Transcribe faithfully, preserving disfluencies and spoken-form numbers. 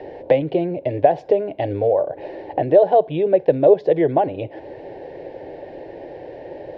banking, investing, and more. And they'll help you make the most of your money